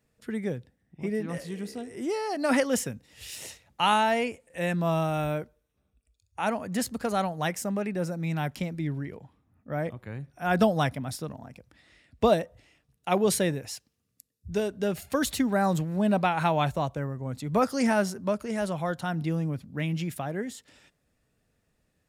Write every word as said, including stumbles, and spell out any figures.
Pretty good. What, he didn't, what did you just say? Yeah, no, hey, listen. I am, uh, I don't, just because I don't like somebody doesn't mean I can't be real, right? Okay. I don't like him. I still don't like him. But I will say this. The the first two rounds went about how I thought they were going to. Buckley has Buckley has a hard time dealing with rangy fighters.